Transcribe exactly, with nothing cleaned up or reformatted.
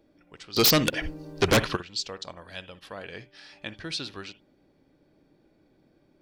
which was a Sunday. The Beck version starts on a random Friday, and Pierce's version